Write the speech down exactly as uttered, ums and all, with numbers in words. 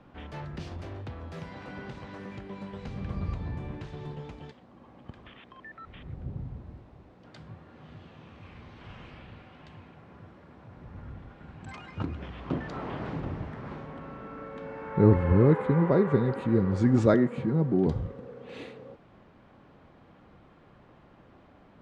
Eu vou aqui no vai e vem aqui, no zigue-zague aqui na boa.